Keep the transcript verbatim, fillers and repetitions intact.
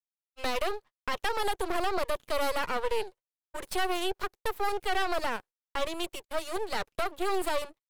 Madam, आता मला तुम्हाला मदत करायला आवडेल. पुढच्या वेळी फक्त फोन करा मला आणि मी तिथं येऊन लॅपटॉप घेऊन जाईन.